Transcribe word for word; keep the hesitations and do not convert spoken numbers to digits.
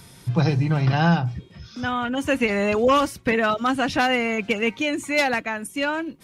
Después de ti no hay nada. No, no sé si de The Wasp, pero más allá de que de quién sea la canción,